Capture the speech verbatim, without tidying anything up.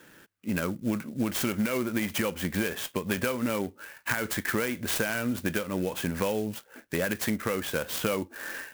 you know, would, would sort of know that these jobs exist, but they don't know how to create the sounds. They don't know what's involved, the editing process. So